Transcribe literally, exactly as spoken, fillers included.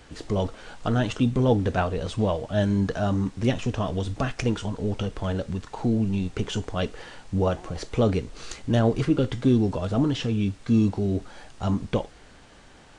this blog, and I actually blogged about it as well, and um, the actual title was Backlinks on Autopilot with Cool New Pixelpipe WordPress Plugin. Now if we go to Google, guys, I'm going to show you Google um, dot